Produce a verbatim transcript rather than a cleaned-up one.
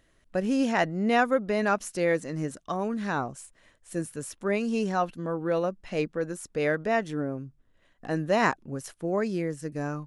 But he had never been upstairs in his own house since the spring he helped Marilla paper the spare bedroom, and that was four years ago.